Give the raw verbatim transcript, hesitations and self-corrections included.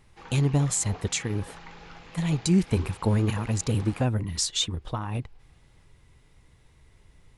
Annabelle said the truth. Then I do think of going out as daily governess, she replied.